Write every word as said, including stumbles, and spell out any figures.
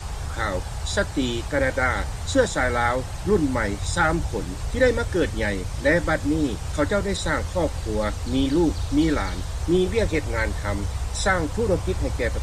ข่าวสตรีแคนาดาเชื้อสายลาวรุ่นใหม่สามคนที่ได้มาเกิดใหญ่และบัดนี้เขาเจ้าได้สร้างครอบครัวมีลูกมีหลานมีเวียกเฮ็ดงานทำสร้างธุรกิจให้แก่